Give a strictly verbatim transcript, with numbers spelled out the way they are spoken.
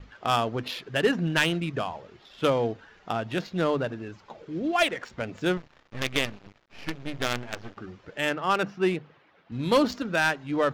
uh, which that is ninety dollars. So uh, just know that it is quite expensive, and again, should be done as a group. And honestly, most of that you are